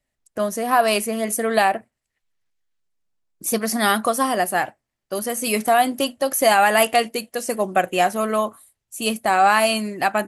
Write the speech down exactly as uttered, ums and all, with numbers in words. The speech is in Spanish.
Entonces, a veces el celular siempre sonaban cosas al azar. Entonces, si yo estaba en TikTok, se daba like al TikTok, se compartía solo. Si estaba en la pantalla